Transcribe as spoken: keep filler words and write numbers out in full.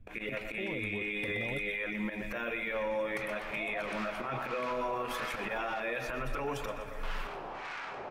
Y aquí el inventario y aquí algunas macros, eso ya es a nuestro gusto.